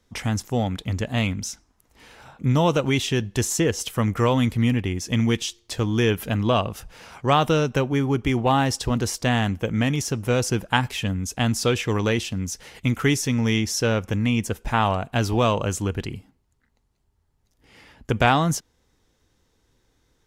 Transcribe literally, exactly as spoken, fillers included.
transformed into aims. Nor that we should desist from growing communities in which to live and love. Rather, that we would be wise to understand that many subversive actions and social relations increasingly serve the needs of power as well as liberty. The balance